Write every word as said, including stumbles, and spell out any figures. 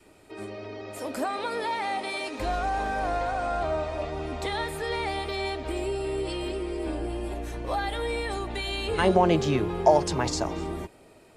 So come on, let it go. Just let it be. Why don't you be? I wanted you all to myself.